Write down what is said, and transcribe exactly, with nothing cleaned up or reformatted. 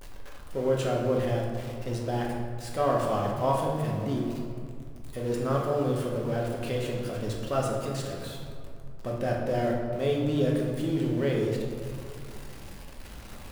for which I would have his back scarified often and deep. It is not only for the gratification of his pleasant instincts, but that there may be a confusion raised